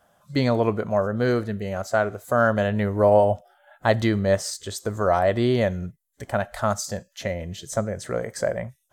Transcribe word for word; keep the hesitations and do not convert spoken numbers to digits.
being a little bit more removed and being outside of the firm in a new role, I do miss just the variety and the kind of constant change. It's something that's really exciting.